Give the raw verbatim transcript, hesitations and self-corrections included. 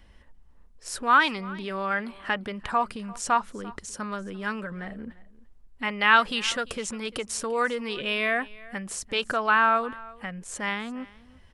Svinenbjorn had been talking softly to some of the younger men, and now he shook his naked sword in the air, and spake aloud, and sang,